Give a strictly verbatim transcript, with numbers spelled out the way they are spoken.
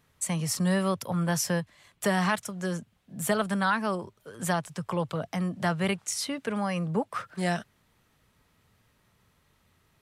zijn gesneuveld omdat ze te hard op dezelfde nagel zaten te kloppen. En dat werkt supermooi in het boek. Ja.